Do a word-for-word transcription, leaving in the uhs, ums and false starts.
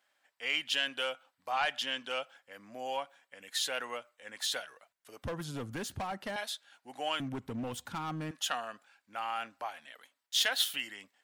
agender, bigender, and more, and et cetera, and et cetera. For the purposes of this podcast, we're going with the most common term, non-binary. Chest feeding